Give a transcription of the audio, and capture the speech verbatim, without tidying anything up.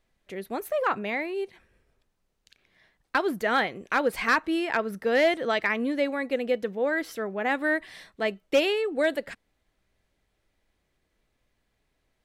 Once they got married, I was done. I was happy. I was good. Like, I knew they weren't going to get divorced or whatever. Like, they were the